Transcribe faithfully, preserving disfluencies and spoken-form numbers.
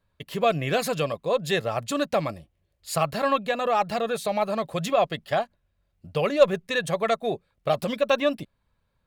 ଦେଖିବା ନିରାଶାଜନକ ଯେ ରାଜନେତାମାନେ ସାଧାରଣ ଜ୍ଞାନର ଆଧାରରେ ସମାଧାନ ଖୋଜିବା ଅପେକ୍ଷା ଦଳୀୟ ଭିତ୍ତିରେ ଝଗଡ଼ାକୁ ପ୍ରାଥମିକତା ଦିଅନ୍ତି।